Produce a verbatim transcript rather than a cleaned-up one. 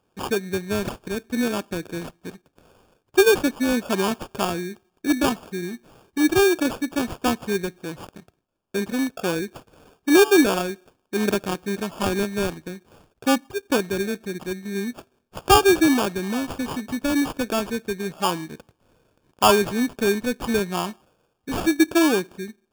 victorile voastre până la pretexturi. Până să fie însemnat cai, Ibrahim intră în căsuța stației de poște. Într-un colț, un om înalt, îmbrăcat într-o haină verde, cu o pipă de luturi de dinți, sta de jumătate de masă și citea niște gazete din Hamburg. Auzind că intră cineva, își ridică ochii